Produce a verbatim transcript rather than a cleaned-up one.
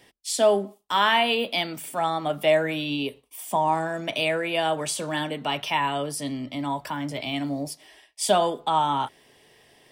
So I am from a very farm area. We're surrounded by cows and, and all kinds of animals. So uh,